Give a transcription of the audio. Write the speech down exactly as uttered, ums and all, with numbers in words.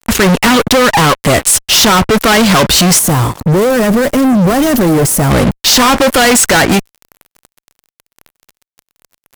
Offering outdoor outfits, Shopify helps you sell wherever and whatever you're selling. Shopify's got you